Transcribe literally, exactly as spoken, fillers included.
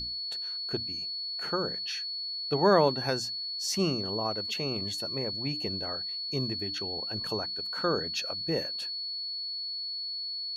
could be courage. The world has seen a lot of change that may have weakened our individual and collective courage a bit.